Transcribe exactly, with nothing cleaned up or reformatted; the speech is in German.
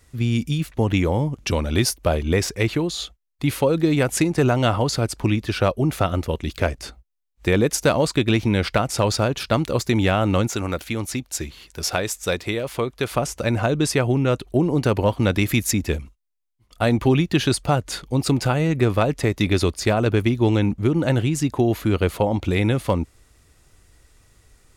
Wie Yves Bourdillon, Journalist bei Les Echos, die Folge jahrzehntelanger haushaltspolitischer Unverantwortlichkeit. Der letzte ausgeglichene Staatshaushalt stammt aus dem Jahr neunzehnhundertvierundsiebzig, das heißt, seither folgte fast ein halbes Jahrhundert ununterbrochener Defizite. Ein politisches Patt und zum Teil gewalttätige soziale Bewegungen würden ein Risiko für Reformpläne von